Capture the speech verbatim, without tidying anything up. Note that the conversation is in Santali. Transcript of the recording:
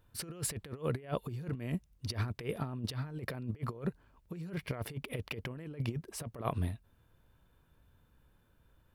ᱥᱩᱨᱚ ᱥᱮᱴᱮᱨᱚᱜ ᱨᱮᱭᱟᱜ ᱩᱭᱦᱟᱹᱨ ᱢᱮ, ᱡᱟᱦᱟᱸᱛᱮ ᱟᱢ ᱡᱟᱦᱟᱸ ᱞᱮᱠᱟᱱ ᱵᱮᱜᱚᱨ ᱩᱭᱦᱟᱹᱨ ᱴᱨᱟᱯᱷᱤᱠ ᱮᱴᱠᱮᱴᱚᱬᱮ ᱞᱟᱹᱜᱤᱫ ᱥᱟᱯᱲᱟᱜ ᱢᱮ ᱾